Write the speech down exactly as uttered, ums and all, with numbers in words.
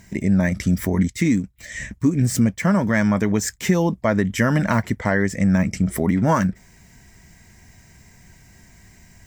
in nineteen forty-two. Putin's maternal grandmother was killed by the German occupiers in nineteen forty-one.